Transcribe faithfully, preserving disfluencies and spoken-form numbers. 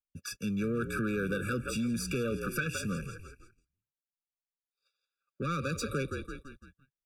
in your career that helped you scale professionally? Wow, that's a great